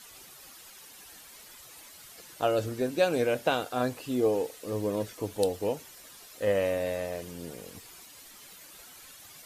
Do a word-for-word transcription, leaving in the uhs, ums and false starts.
Allora, sul gargano in realtà anch'io lo conosco poco, ehm,